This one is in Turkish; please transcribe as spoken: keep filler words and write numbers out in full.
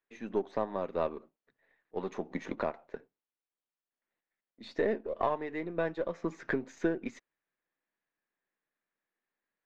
yüz doksan vardı abi. O da çok güçlü karttı. İşte A M D'nin bence asıl sıkıntısı